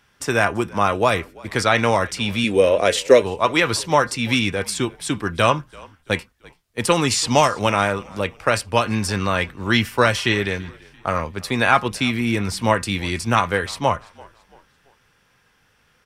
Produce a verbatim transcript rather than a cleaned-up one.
to that with my wife because I know our T V well. I struggle. We have a smart T V that's su- super dumb. Like, it's only smart when I, like, press buttons and, like, refresh it. And, I don't know, between the Apple T V and the smart T V, it's not very smart.